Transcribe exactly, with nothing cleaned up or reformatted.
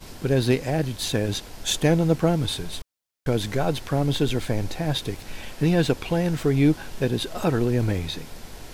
But as the adage says, stand on the promises, because God's promises are fantastic, and He has a plan for you that is utterly amazing.